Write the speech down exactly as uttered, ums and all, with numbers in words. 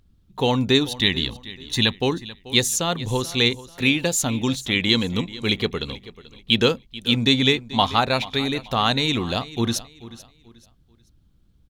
കോൺദേവ് stadium, ചിലപ്പോൾ S R Bhosle ക്രീഡ Sankul stadium എന്നും വിളിക്കപ്പെടുന്നു, ഇത് ഇന്ത്യയിലെ മഹാരാഷ്ട്രയിലെ താനെയിലുള്ള ഒരു